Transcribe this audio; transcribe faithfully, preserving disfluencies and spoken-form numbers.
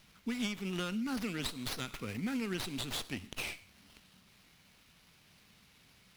We even learn mannerisms that way, mannerisms of speech.